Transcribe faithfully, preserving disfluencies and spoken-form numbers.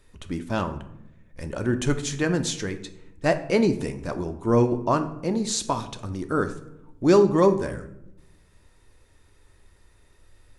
to be found, and undertook to demonstrate that anything that will grow on any spot on the earth will grow there.